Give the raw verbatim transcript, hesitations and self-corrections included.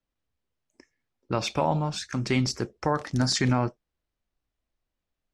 Las Palmas contains the Parque Nacional